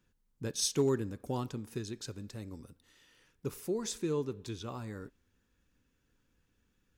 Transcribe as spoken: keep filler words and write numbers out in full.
that's stored in the quantum physics of entanglement. The force field of desire